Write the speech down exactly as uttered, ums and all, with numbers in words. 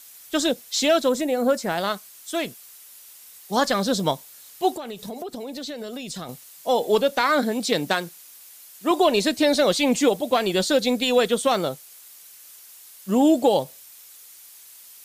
就是邪恶轴心联合起来啦。所以我要讲的是什么？不管你同不同意这些人的立场，哦，我的答案很简单。如果你是天生有兴趣，我不管你的社经地位就算了。如果